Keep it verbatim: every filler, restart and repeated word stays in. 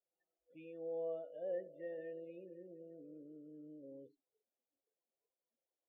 وأجل مسمى